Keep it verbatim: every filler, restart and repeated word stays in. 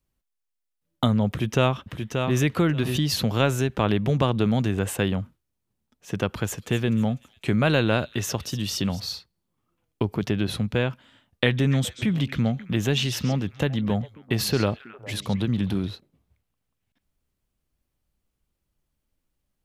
Un an plus tard, plus tard, les écoles de filles sont rasées par les bombardements des assaillants. C'est après cet événement que Malala est sortie du silence. Aux côtés de son père, elle dénonce publiquement les agissements des talibans, et cela jusqu'en deux mille douze.